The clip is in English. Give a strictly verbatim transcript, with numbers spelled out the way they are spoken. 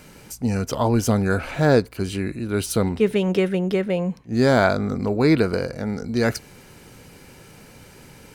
you know, it's always on your head because you there's some giving, giving, giving. Yeah, and then the weight of it and the ex-